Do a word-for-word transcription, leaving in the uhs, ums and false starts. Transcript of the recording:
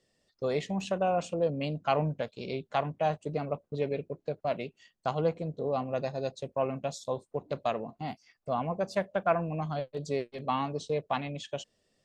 তো এই সমস্যাটার আসলে মেইন কারণটা কি, এই কারণটা যদি আমরা খুঁজে বের করতে পারি তাহলে কিন্তু আমরা দেখা যাচ্ছে প্রবলেমটা সলভ করতে পারবো। হ্যাঁ, তো আমার কাছে একটা কারণ মনে হয় যে বাংলাদেশে পানি নিষ্কাশন